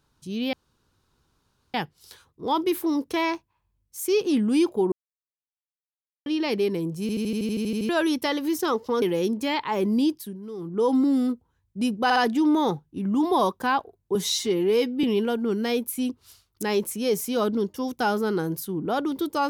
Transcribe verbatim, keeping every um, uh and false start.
Nàìjíríà. Wọ́n bí Fúnkẹ́ sí ìlú Ìkòròdú orílẹ̀-èdè Nàìjíríà. Lórí tẹlifíṣàn kan rẹ̀ ń jẹ́ I Need to Know ló mú un di gbajúmọ̀ ìlúmọ̀ọ́ká òṣèrébìnrin lọ́dún nineteen ninety-eight sí ọdún two thousand two. Lọ́dún two thousand